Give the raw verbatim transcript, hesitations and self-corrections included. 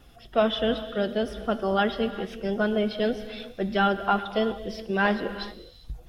Exposures produce pathologic skin conditions without often risk measures.